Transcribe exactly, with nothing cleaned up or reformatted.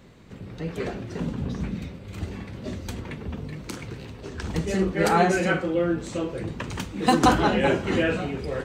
Thank you. It's yeah, apparently I have to learn something. Yeah. I keep asking you for it.